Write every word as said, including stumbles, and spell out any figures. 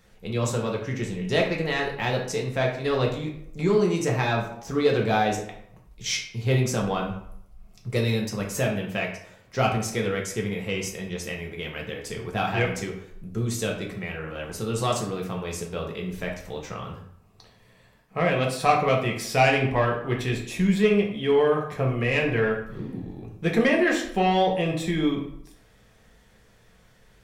and you also have other creatures in your deck that can add, add up to infect. You know, like you, you only need to have three other guys sh- hitting someone, getting them to like seven infect, dropping Skithiryx, giving it haste, and just ending the game right there too, without having yep. to boost up the commander or whatever. So there's lots of really fun ways to build Infect Voltron. All right, let's talk about the exciting part, which is choosing your commander. Ooh. The commanders fall into